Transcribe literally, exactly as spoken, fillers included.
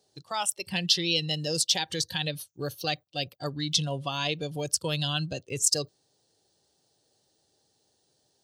across the country. And then those chapters kind of reflect like a regional vibe of what's going on, but it's still